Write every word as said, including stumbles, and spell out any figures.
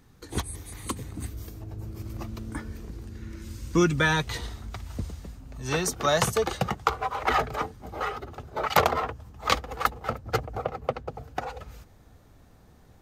Put back this plastic.